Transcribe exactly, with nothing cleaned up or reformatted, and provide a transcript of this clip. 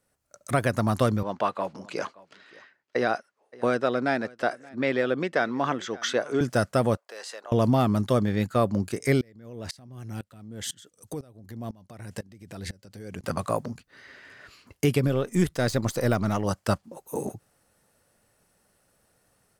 rakentamaan toimivampaa kaupunkia. Ja voi ajatella näin, että meillä ei ole mitään mahdollisuuksia yltää tavoitteeseen olla maailman toimivin kaupunki, ellei me olla samaan aikaan myös kutakuinkin maailman parhaiten digitalisaatiota hyödyntävä kaupunki. Eikä meillä ole yhtään sellaista elämänaluetta